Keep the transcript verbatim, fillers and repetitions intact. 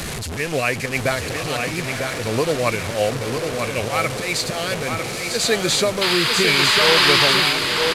It's been like getting back to been like getting back to the little one at home. The little one, a lot of FaceTime and missing the summer routine filled with a